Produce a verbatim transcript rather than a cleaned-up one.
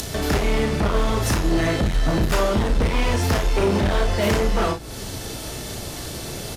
I'm gonna dance like ain't nothing wrong.